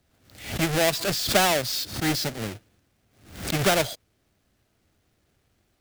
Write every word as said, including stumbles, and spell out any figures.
You've lost a spouse recently. You've got a